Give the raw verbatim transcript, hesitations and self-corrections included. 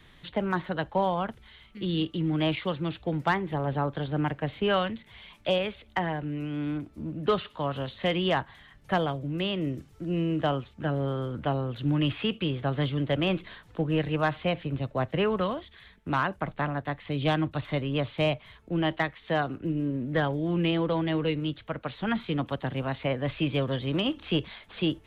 estem massa d'acord, i, i m'uneixo als meus companys a les altres demarcacions, és eh, dos coses. Seria que l'augment dels, del, dels municipis, dels ajuntaments, pugui arribar a ser fins a quatre euros, val? Per tant, la taxa ja no passaria a ser una taxa d'un euro, un euro i mig per persona, sinó pot arribar a ser de sis euros i mig, si, si